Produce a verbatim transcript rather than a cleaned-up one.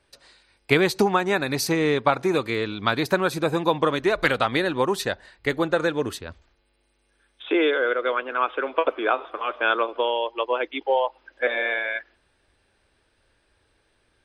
¿Qué ves tú mañana en ese partido? Que el Madrid está en una situación comprometida, pero también el Borussia. ¿Qué cuentas del Borussia? Sí, yo creo que mañana va a ser un partidazo, ¿no? Al final los dos, los dos equipos... Eh...